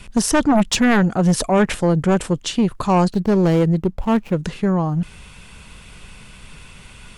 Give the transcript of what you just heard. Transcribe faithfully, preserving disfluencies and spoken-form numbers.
The sudden return of this artful and dreadful chief caused a delay in the departure of the Huron.